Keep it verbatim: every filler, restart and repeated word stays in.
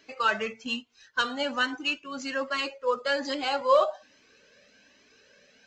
Recorded थी। हमने one three to zero का एक टोटल जो है वो